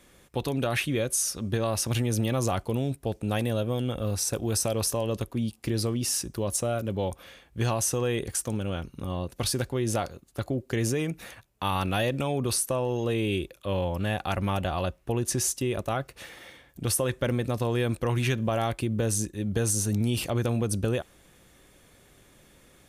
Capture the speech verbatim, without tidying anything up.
Potom další věc byla samozřejmě změna zákonů. Pod nine eleven se U S A dostala do takové krizové situace, nebo vyhlásili, jak se to jmenuje, prostě takový, takovou krizi a najednou dostali, o, ne armáda, ale policisti a tak, dostali permit na to lidem prohlížet baráky bez, bez nich, aby tam vůbec byli.